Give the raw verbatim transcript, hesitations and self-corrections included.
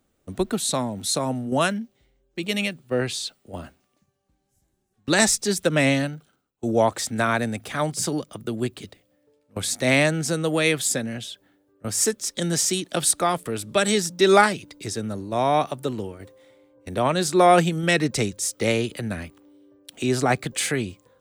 The book of Psalms, Psalm one, beginning at verse one. Blessed is the man who walks not in the counsel of the wicked, nor stands in the way of sinners, nor sits in the seat of scoffers, but his delight is in the law of the Lord, and on his law he meditates day and night. He is like a tree